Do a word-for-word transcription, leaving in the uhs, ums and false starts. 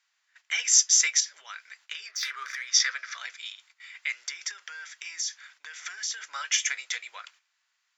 S six one eight zero three seven five E, and date of birth is the first of March twenty twenty-one.